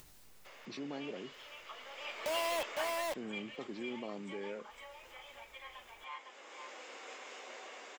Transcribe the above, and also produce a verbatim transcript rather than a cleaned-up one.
じゅうまんえんぐらい、うん、いっぱくじゅうまんで